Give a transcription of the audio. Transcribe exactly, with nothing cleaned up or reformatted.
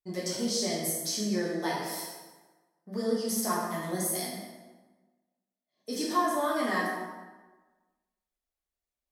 invitations to your life, will you stop and listen? If you pause long enough,